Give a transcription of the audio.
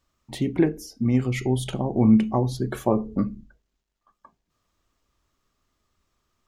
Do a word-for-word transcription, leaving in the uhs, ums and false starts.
Teplitz, Mährisch-Ostrau und Außig folgten.